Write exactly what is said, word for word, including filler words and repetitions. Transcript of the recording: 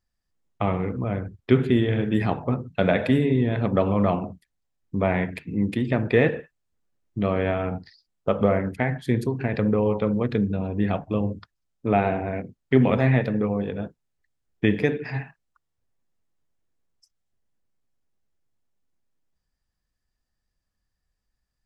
Ờ đúng rồi, trước khi ờ, đi học á là đã ký ờ, hợp đồng lao động và ký cam kết rồi, ờ, tập đoàn phát xuyên suốt hai trăm đô trong quá trình ờ, đi học luôn, là cứ mỗi tháng hai trăm đô vậy đó. Thì cái